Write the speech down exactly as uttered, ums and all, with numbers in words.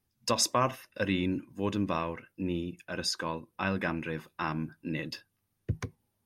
Dosbarth yr un fod yn fawr ni yr ysgol ail ganrif am nid.